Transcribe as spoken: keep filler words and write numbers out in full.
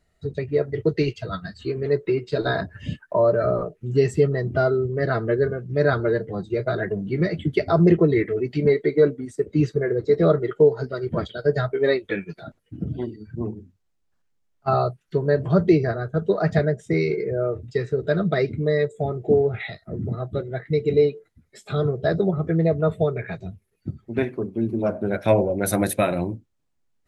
सोचा कि अब मेरे को तेज चलाना चाहिए। मैंने तेज चलाया और अ, जैसे हम नैनीताल में रामनगर में मैं रामनगर पहुंच गया कालाडूंगी में, क्योंकि अब मेरे को लेट हो रही थी। मेरे पे केवल बीस से तीस मिनट बचे थे और मेरे को हल्द्वानी पहुंचना था जहाँ पे मेरा इंटरव्यू था। हम्म, हम्म, आ, तो मैं बहुत तेज आ रहा था, तो अचानक से अ, जैसे होता है ना बाइक में फोन को वहां पर रखने के लिए एक स्थान होता है, तो वहां पे मैंने अपना फोन रखा था। बिल्कुल बिल्कुल आपने रखा होगा, मैं समझ पा रहा हूँ।